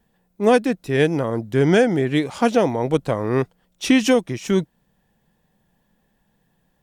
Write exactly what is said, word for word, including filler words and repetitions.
ngade te nang deme meri hajang mangbotang chijo ki shu